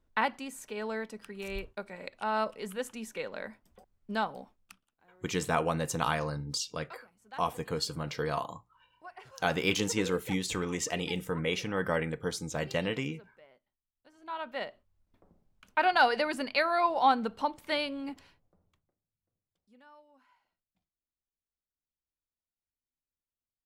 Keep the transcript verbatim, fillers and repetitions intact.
Add descaler to create. Okay. Uh, is this descaler? No. Which is that one that's an island, like, okay, so off the coast of Montreal. Uh, the agency has refused to release any information regarding the person's identity. This is not a bit. I don't know. There was an arrow on the pump thing. You know.